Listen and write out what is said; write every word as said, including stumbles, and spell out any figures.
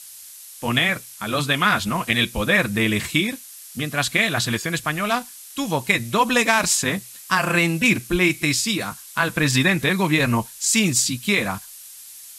poner a los demás, ¿no?, en el poder de elegir, mientras que la selección española tuvo que doblegarse a rendir pleitesía al presidente del gobierno sin siquiera